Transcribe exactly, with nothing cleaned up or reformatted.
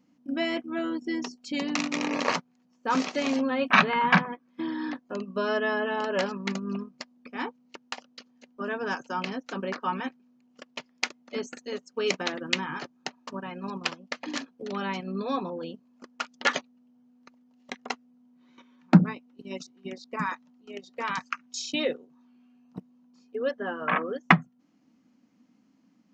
red roses too, something like that. Ba-da-da-dum. Okay, whatever that song is, somebody comment. It's it's way better than that. What I normally, what I normally. All right, you you got you got two, two of those.